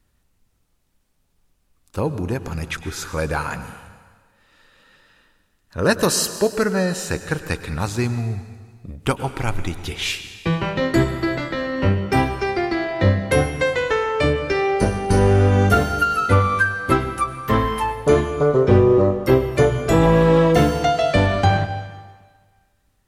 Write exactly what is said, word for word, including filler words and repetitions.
To bude, panečku, shledání. Letos poprvé se Krtek na zimu doopravdy těší.